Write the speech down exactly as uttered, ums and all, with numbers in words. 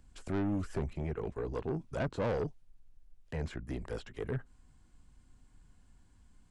"Through thinking it over a little, that's all," answered the investigator.